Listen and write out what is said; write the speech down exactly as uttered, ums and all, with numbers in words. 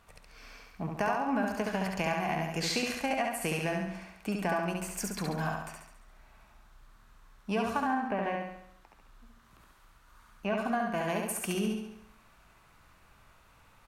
Und darum möchte ich euch gerne eine Geschichte erzählen, die damit zu tun hat. Johann Bere- Johann Beretzky